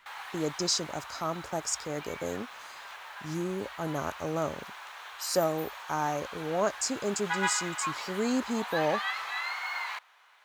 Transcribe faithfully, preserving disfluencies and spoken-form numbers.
the addition of complex caregiving, you are not alone. So I want to introduce you to three people